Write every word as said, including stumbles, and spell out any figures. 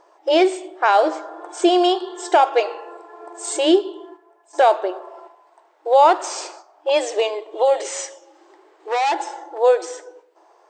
Is house. See me stopping. See stopping. Watch his wind, woods. Watch woods.